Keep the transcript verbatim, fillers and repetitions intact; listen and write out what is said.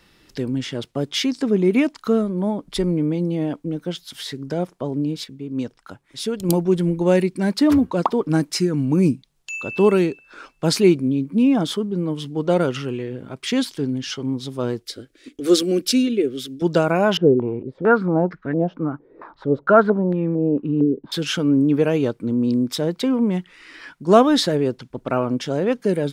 Мы сейчас подсчитывали редко, но, тем не менее, мне кажется, всегда вполне себе метко. Сегодня мы будем говорить на тему, на темы, которые последние дни особенно взбудоражили общественность, что называется, возмутили, взбудоражили. И связано это, конечно, с высказываниями и совершенно невероятными инициативами главы Совета по правам человека и